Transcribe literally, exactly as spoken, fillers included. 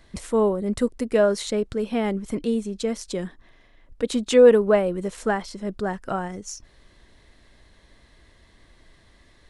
forward and took the girl's shapely hand with an easy gesture, but she drew it away with a flash of her black eyes.